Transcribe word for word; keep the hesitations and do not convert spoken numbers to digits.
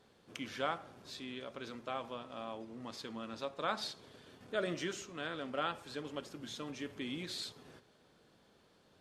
que já se apresentava há algumas semanas atrás. E além disso, né, lembrar, fizemos uma distribuição de E P Is